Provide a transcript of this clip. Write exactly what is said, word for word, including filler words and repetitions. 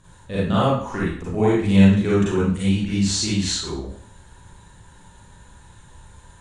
At Knob Creek, the boy began to go to an A B C school.